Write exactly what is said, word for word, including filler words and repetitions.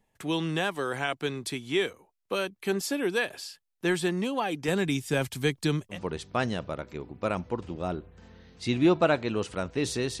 It will never happen to you. But consider this. There's a new identity theft victim. Por España para que ocuparan Portugal, sirvió para que los franceses